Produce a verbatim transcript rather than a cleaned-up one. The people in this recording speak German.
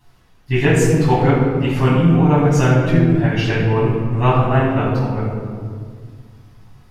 Die letzten Drucke, die von ihm oder mit seinem Typen hergestellt wurden, waren Leinwand-Drucke.